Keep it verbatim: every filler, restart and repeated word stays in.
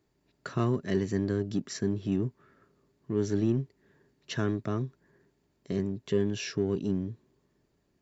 Carl Alexander Gibson Hill Rosaline Chan Pang and Zeng Shouyin